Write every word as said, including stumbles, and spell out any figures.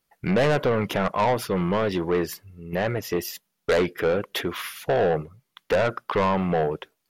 Megatron can also merge with Nemesis Breaker to form Darkground Mode.